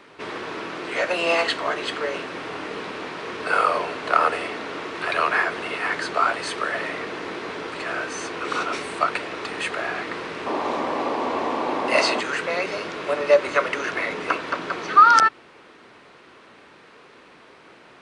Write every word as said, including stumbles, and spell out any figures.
Do you have any Axe body spray? No, Donnie. I don't have any Axe body spray. Because I'm not a fucking douchebag. That's a douchebag thing? When did that become a douchebag thing?